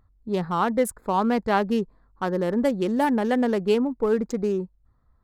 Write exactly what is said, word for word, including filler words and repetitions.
என் hard disk format ஆகி அதுல இருந்த எல்லா நல்ல நல்ல கேமும் போயிடுச்சுடி.